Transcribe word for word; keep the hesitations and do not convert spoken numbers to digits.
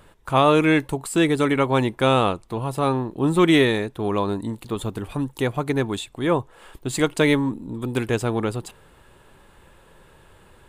가을을 독서의 계절이라고 하니까 또 화상 온소리에 또 올라오는 인기도서들 함께 확인해 보시고요. 또 시각장애인 분들을 대상으로 해서